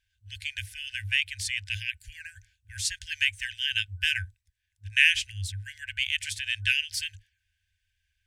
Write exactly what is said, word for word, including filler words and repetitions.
looking to fill their vacancy at the hot corner or simply make their lineup better. The Nationals are rumored to be interested in Donaldson,